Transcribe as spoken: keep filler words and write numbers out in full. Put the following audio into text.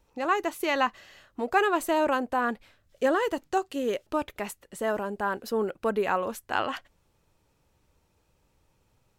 Ja laita siellä mun kanava seurantaan ja laita toki podcast-seurantaan sun podialustalla.